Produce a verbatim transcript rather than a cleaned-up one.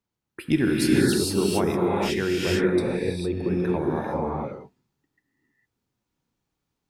Peters is with her wife, Sherry Legerton, in Lakewood, Colorado.